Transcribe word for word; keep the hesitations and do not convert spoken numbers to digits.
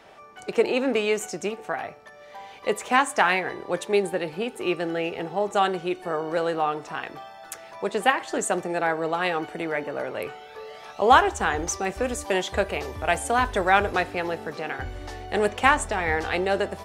It can even be used to deep fry. It's cast iron, which means that it heats evenly and holds on to heat for a really long time, which is actually something that I rely on pretty regularly. A lot of times, my food is finished cooking, but I still have to round up my family for dinner. And with cast iron, I know that the